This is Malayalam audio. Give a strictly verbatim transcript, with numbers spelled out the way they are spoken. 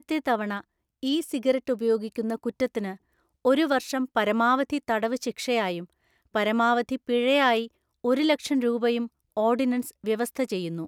ത്തെ തവണ ഇ സിഗരറ്റ് ഉപയോഗിക്കുന്ന കുറ്റത്തിന് ഒരു വർഷം പരമാവധി തടവ് ശിക്ഷയായും പരമാവധി പിഴയായി ഒരു ലക്ഷം രൂപയും ഓർഡിനൻസ് വ്യവസ്ഥ ചെയ്യുന്നു.